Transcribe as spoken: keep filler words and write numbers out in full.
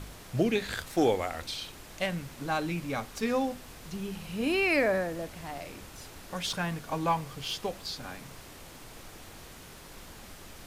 Moedig voorwaarts. En La Lydia Til, die heerlijkheid, waarschijnlijk allang gestopt zijn.